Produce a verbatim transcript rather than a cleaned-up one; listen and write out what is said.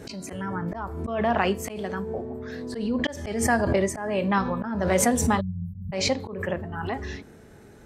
எல்லாம் வந்து அப்போட ரைட் சைடில் தான் போகும். ஸோ யூட்ரஸ் பெருசாக பெருசாக என்ன ஆகும்னா அந்த வெசல்ஸ் மேலே ப்ரெஷர் கொடுக்கறதுனால